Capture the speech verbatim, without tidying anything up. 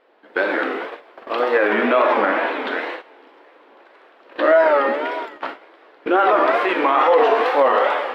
Been here. Oh yeah, you know, man. Right. You know, I'd love to see my horse before.